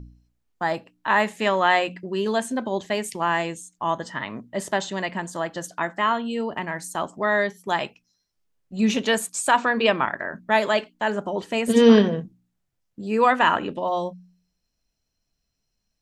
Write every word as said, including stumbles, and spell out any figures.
Like, I feel like we listen to bold-faced lies all the time, especially when it comes to like just our value and our self-worth. Like, you should just suffer and be a martyr, right? Like, that is a bold-faced mm. lie. You are valuable.